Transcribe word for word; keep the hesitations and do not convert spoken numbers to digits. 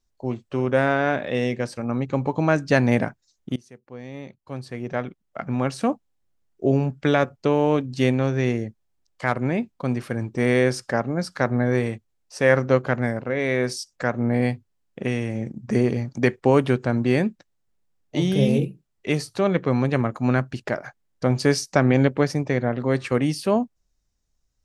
cultura eh, gastronómica un poco más llanera y se puede conseguir al almuerzo un plato lleno de carne, con diferentes carnes, carne de cerdo, carne de res, carne eh, de, de pollo también. Ok. Y esto le podemos llamar como una picada. Entonces también le puedes integrar algo de chorizo